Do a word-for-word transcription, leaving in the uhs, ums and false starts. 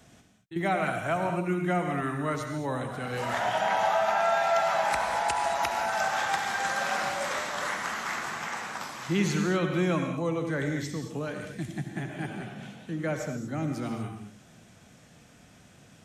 You got a hell of a new governor in Wes Moore, I tell you. He's the real deal. The boy looks like he can still play. He got some guns on him.